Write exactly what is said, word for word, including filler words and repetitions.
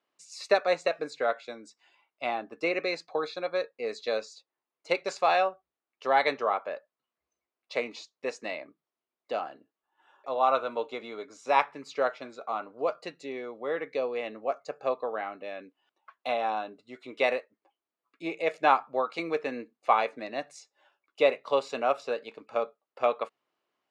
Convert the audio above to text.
step-by-step instructions, and the database portion of it is just take this file, drag and drop it, change this name, done. A lot of them will give you exact instructions on what to do, where to go in, what to poke around in, and you can get it, if not working within five minutes, get it close enough so that you can poke, poke a